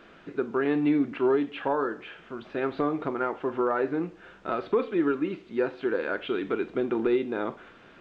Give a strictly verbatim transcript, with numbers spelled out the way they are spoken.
The brand new Droid Charge from Samsung coming out for Verizon. Uh, supposed to be released yesterday actually, but it's been delayed now.